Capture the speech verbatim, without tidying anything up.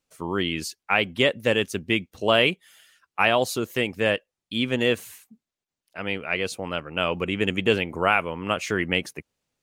referees. I get that it's a big play. I also think that even if, I mean, I guess we'll never know, but even if he doesn't grab him, I'm not sure he makes the